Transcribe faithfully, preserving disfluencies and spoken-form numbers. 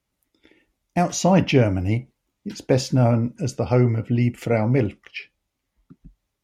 Outside Germany, it is best known as the home of Liebfraumilch.